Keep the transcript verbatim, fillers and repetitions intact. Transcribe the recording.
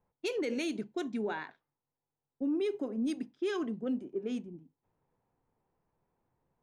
inde leydi Côte d'Ivoire ummi ko ɓe ñiɓi kewɗi gondi e leydi ndi